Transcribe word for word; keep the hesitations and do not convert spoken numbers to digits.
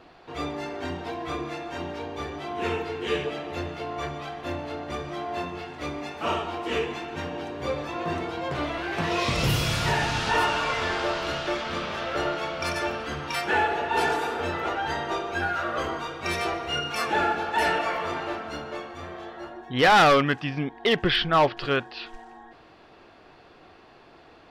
Ja, und mit diesem epischen Auftritt